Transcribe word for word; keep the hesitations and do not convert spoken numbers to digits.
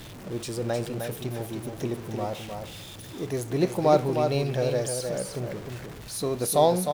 which is a nineteen fifty movie with Dilip Kumar. It is Dilip Kumar who renamed her as uh, Tuntu. So the song